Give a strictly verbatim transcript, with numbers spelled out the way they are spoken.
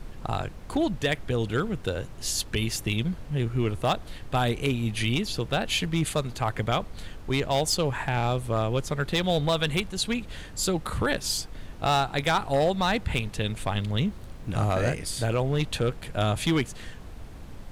Uh, cool deck builder with the space theme, who would have thought, by A E G, so that should be fun to talk about. We also have uh, what's on our table in Love and Hate this week. So Chris, uh, I got all my paint in finally. Nice. Uh, that, that only took uh, a few weeks.